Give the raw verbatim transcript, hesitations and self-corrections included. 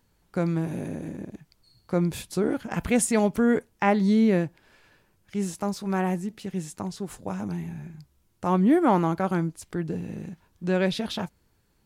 comme, euh, comme futur. Après, si on peut allier euh, résistance aux maladies puis résistance au froid, ben, euh, tant mieux, mais on a encore un petit peu de, de recherche à faire.